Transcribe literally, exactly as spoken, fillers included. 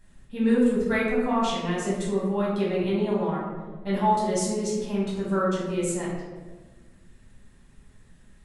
He moved with great precaution as if to avoid giving any alarm, and halted as soon as he came to the verge of the ascent.